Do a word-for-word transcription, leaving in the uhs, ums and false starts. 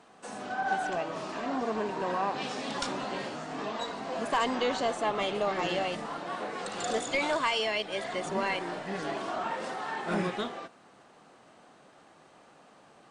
This one. Ano mura man naglawa? Basta under siya sa may low hyoid. The sternohyoid is this one. Ano to?